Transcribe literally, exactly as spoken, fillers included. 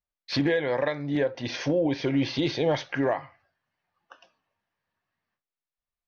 Si belle rendit à tis fous, et celui-ci s'émascula.